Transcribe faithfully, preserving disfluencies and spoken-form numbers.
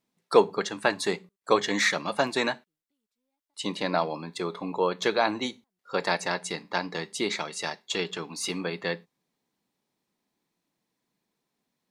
构不构成犯罪，构成什么犯罪呢？今天呢，我们就通过这个案例和大家简单的介绍一下这种行为的